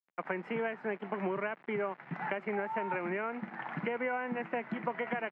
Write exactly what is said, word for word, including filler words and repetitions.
La ofensiva es un equipo muy rápido, casi no está en reunión. ¿Qué vio en este equipo? ¿Qué características